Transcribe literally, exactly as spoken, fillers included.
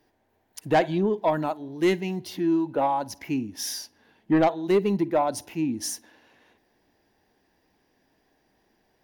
that you are not living to God's peace. You're not living to God's peace.